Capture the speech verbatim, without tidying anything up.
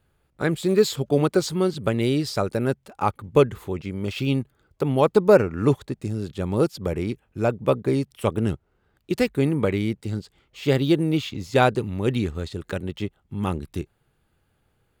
أمۍ سٕنٛدِس حکوٗمتَس منٛز بنٛیےٚ سلطنت اکھ بٔڑ فوجی مشیٖن تہٕ معتبر لوٗکھ تہٕ تہنٛز جمٲژ بڑے لگ بگ گٔیہِ ژۄگنہٕ، یِتھے کٔنۍ بڑے تہنٛز شہرٮ۪ن نِش زِیٛادٕ مٲلیہ حٲصِل کرنٕچ منٛگ تہِ۔